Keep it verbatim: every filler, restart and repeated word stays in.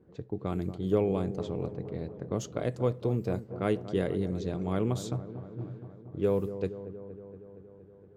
se kukainenkin jollain tasolla tekee, että koska et voi tuntea kaikkia ihmisiä maailmassa, joudutte